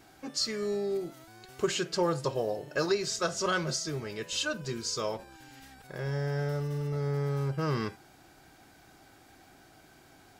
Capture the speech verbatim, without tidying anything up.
to push it towards the hole. At least that's what I'm assuming. It should do so. And uh, hmm.